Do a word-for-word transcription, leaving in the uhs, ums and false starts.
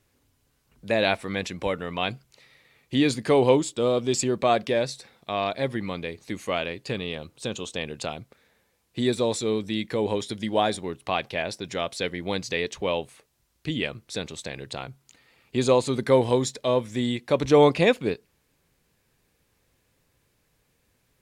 that aforementioned partner of mine. He is the co-host of this here podcast uh, every Monday through Friday, ten a.m. Central Standard Time. He is also the co-host of the Wise Words podcast that drops every Wednesday at twelve p.m. Central Standard Time. He is also the co-host of the Cup of Joe on Campus